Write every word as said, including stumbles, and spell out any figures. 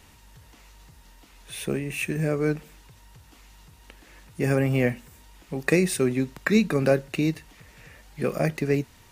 So you should have it. You have it in here. Okay, so you click on that kit, you'll activate